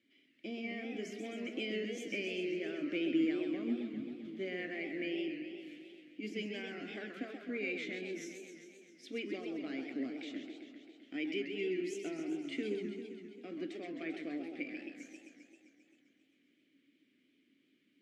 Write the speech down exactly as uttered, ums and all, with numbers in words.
And this one is a uh, baby album that I made using the Heartfelt Creations Sweet Lullaby collection. I did use um, two of the twelve by twelve pads.